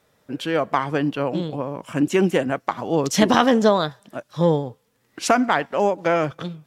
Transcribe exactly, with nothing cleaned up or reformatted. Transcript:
只有八分钟、嗯、我很精简的把握住，才八分钟啊！哦，三百多个